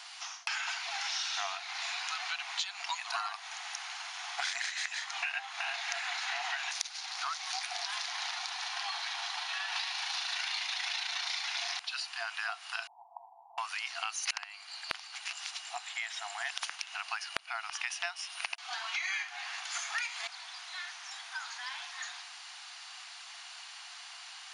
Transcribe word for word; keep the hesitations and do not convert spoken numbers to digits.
Alright. A bit of gentle get down. Just found out that Aussie are staying up here somewhere at a place called Paradise Guest House.